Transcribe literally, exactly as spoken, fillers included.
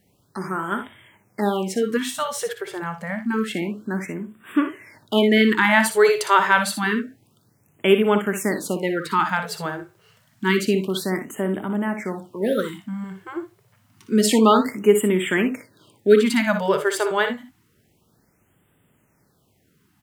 Uh-huh. And so there's still six percent out there. No shame. No shame. And then I asked, were you taught how to swim? eighty-one percent said they were taught how to swim. nineteen percent said, I'm a natural. Really? Mm-hmm. Mister Monk gets a new shrink. Would you take a bullet for someone?